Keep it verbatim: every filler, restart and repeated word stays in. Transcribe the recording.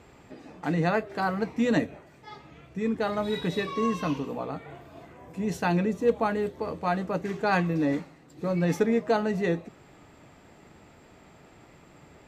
आणि ह्याला कारण तीन आहेत. तीन कारण म्हणजे कशी आहेत तेही सांगतो तुम्हाला. की सांगलीचे पाणी पाणी पातळी का वाढली नाही किंवा नैसर्गिक कारणं जी आहेत